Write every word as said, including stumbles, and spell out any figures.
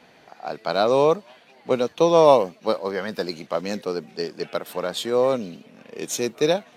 al parador. Bueno, todo, bueno, obviamente el equipamiento de, de, de perforación, etcétera.